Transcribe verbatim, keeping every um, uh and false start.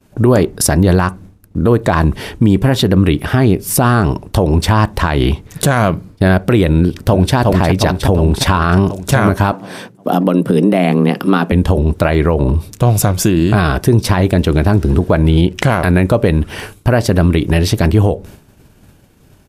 ด้วยสัญลักษณ์โดยการมีพระราชดำริให้สร้างธงชาติไทยนะเปลี่ยนธงชาติไทยจากธงช้างใช่ไหมครับบนผืนแดงเนี่ยมาเป็นธงไตรรงค์ธงสามสีอ่าซึ่งใช้กันจนกระทั่งถึงทุกวันนี้อันนั้นก็เป็นพระราชดำริในรัชกาลที่หก